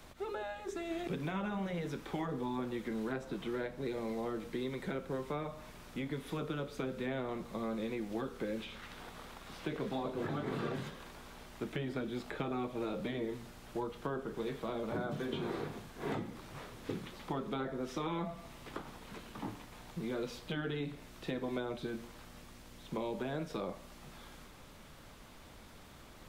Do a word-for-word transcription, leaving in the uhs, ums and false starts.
Amazing! But not only is it portable and you can rest it directly on a large beam and cut a profile, you can flip it upside down on any workbench, stick a block of wood in it. The piece I just cut off of that beam works perfectly, five and a half inches. Support the back of the saw. You got a sturdy, table-mounted, small bandsaw.